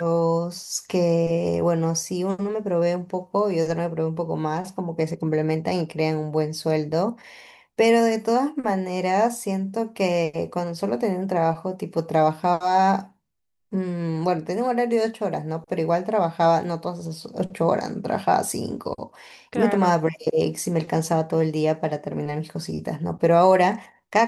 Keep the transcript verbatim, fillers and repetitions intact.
los que, bueno, si uno me provee un poco y otro me provee un poco más, como que se complementan y crean un buen sueldo. Pero de todas maneras, siento que cuando solo tenía un trabajo, tipo trabajaba, mm, bueno, tenía un horario de ocho horas, ¿no? Pero igual trabajaba, no todas esas ocho horas, no trabajaba cinco. Y me tomaba Claro. breaks y me alcanzaba todo el día para terminar mis cositas, ¿no? Pero ahora, cada